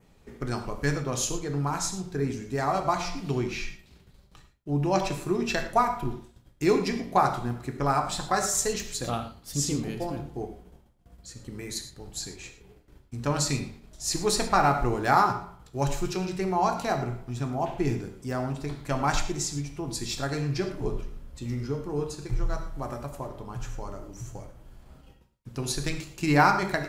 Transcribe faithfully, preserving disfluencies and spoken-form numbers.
por exemplo, a perda do açougue é no máximo três, o ideal é abaixo de dois. O do hortifruti é quatro. Eu digo quatro, né? Porque pela APA está quase seis por cento. Tá, cinco vírgula cinco pouco. cinco vírgula cinco, cinco vírgula seis. Então, assim, se você parar para olhar, o hortifruti é onde tem maior quebra, onde tem maior perda. E é onde tem, que é o mais perecível de todos. Você estraga de um dia para o outro. Se de um dia para o outro, você tem que jogar batata fora, tomate fora, ovo fora. Então, você tem que criar mecanismos.